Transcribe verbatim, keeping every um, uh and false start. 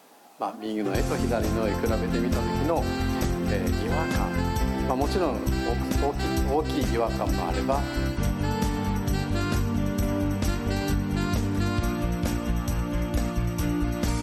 まあ、右の絵と左の絵比べてみた時の、えー、違和感、まあ、もちろん大きい、大きい違和感もあれば、